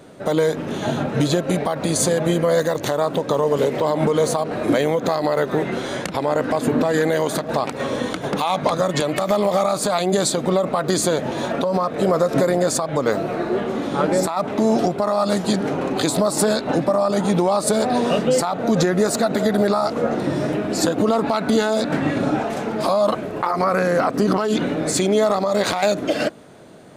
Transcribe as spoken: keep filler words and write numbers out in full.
पहले BJP party से भी मैं अगर ठहरा तो करो बोले तो हम बोले साहब नहीं होता, हमारे को हमारे पास उतना ये नहीं हो सकता। आप अगर जनता दल वगैरह से आएंगे सेकुलर पार्टी से तो हम आपकी मदद करेंगे साहब बोले। साहब को ऊपर वाले की किस्मत से, ऊपर वाले की दुआ से साहब को जेडीएस का टिकट मिला। सेकुलर पार्टी है और हमारे अतीक भाई सीनियर हमारे कायद